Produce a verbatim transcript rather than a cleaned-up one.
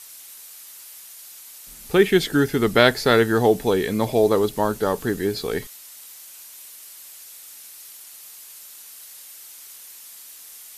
Place your screw through the back side of your hole plate in the hole that was marked out previously.